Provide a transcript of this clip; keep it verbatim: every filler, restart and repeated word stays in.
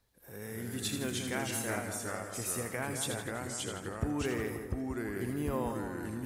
eh, il vicino di casa che si aggancia, oppure il mio